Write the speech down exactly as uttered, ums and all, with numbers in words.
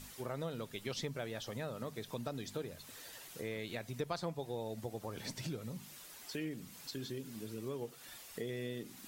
currando en lo que yo siempre había soñado, ¿no? Que es contando historias. Eh, y a ti te pasa un poco, un poco por el estilo, ¿no? Sí, sí, sí, desde luego. Eh,